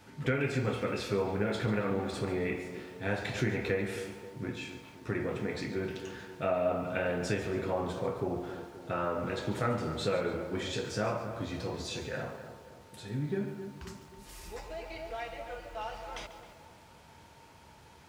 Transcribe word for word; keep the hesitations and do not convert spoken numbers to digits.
Don't know too much about this film. We know it's coming out on August twenty-eighth. It has Katrina Kaif, which pretty much makes it good, um, and Saif Ali Khan is quite cool. Um, it's called Phantom, so we should check this out because you told us to check it out. So here we go.